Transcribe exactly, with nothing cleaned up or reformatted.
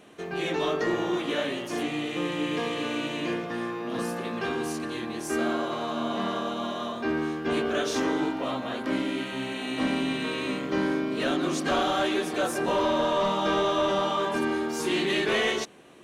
Не могу я идти, но стремлюсь к небесам и прошу, помоги. Я нуждаюсь, Господь, в силе вечной.